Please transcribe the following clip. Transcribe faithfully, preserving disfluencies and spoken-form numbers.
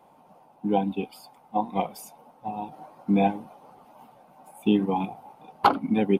ranges on Earth are now zero, nebulae.